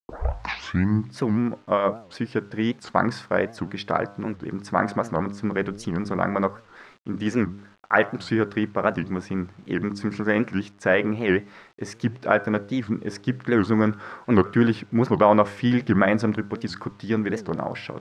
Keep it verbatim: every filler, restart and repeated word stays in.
zum äh, Psychiatrie zwangsfrei zu gestalten und eben Zwangsmaßnahmen zu reduzieren, solange wir noch in diesem alten Psychiatrie-Paradigma sind, eben zum schlussendlich zeigen, hey, es gibt Alternativen, es gibt Lösungen und natürlich muss man da auch noch viel gemeinsam darüber diskutieren, wie das dann ausschaut.